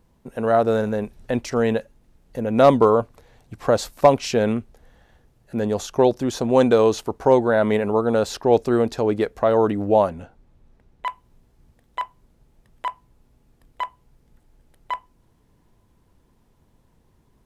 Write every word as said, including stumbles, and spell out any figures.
and rather than then entering in a number, you press function, and then you'll scroll through some windows for programming, and we're going to scroll through until we get priority one.